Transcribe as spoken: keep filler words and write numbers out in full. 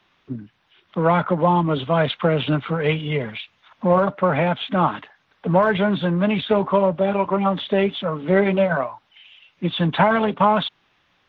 Barack Obama as vice president for eight years, or perhaps not. The margins in many so-called battleground states are very narrow. It's entirely possible